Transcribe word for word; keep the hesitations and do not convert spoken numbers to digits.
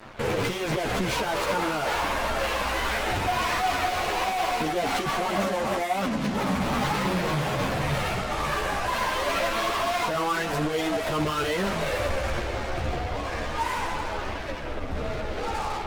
Kia's got two shots coming up. We got two points so far. Caroline's waiting to come on in.